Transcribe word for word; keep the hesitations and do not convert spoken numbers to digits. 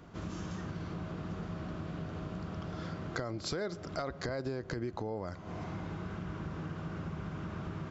концерт аркадия кобякова